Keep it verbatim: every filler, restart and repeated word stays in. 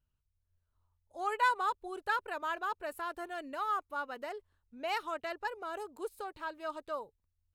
ઓરડામાં પૂરતા પ્રમાણમાં પ્રસાધનો ન આપવા બદલ મેં હોટલ પર મારો ગુસ્સો ઠાલવ્યો હતો.